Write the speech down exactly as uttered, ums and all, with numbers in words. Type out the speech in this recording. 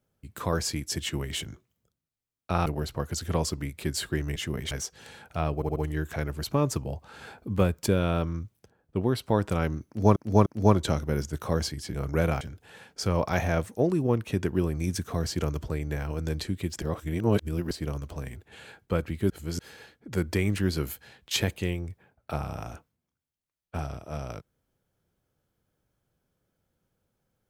car seat situation. Uh, the worst part, because it could also be kids screaming situations uh, when, when you're kind of responsible. But um, the worst part that I'm want, want, want to talk about is the car seats on red eye. So I have only one kid that really needs a car seat on the plane now, and then two kids that are all going to need a seat on the plane. But because of the dangers of checking uh, uh, uh,